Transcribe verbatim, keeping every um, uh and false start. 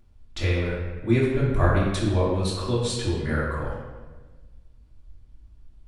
Taylor, we have been party to what was close to a miracle.